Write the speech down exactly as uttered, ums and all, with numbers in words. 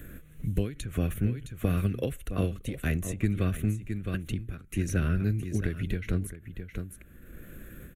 Beutewaffen waren oft auch die einzigen Waffen, an die Partisanen oder Widerstands